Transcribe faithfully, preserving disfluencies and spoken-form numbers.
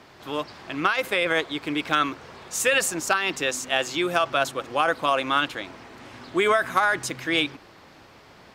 And my favorite, you can become citizen scientists as you help us with water quality monitoring. We work hard to create